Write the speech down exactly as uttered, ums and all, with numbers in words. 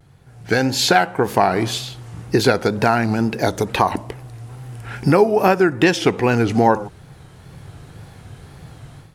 then sacrifice is at the diamond at the top. No other discipline is more